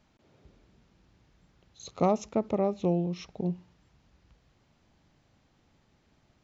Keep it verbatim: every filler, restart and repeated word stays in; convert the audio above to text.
сказка про золушку